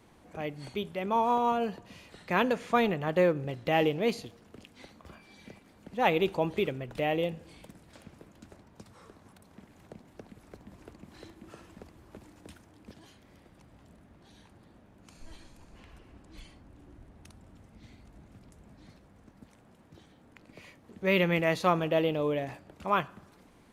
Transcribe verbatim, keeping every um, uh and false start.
I beat them all. Can't find another medallion. Where is it? Did I already complete a medallion? Wait a minute, I saw a medallion over there. Come on.